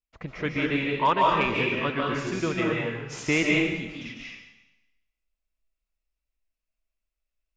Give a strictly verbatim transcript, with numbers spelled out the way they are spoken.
contributing on occasion under the pseudonym Sid Peach.